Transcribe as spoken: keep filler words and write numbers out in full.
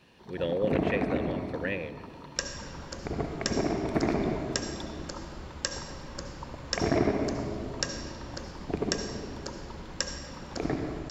We don't want to chase them off the range.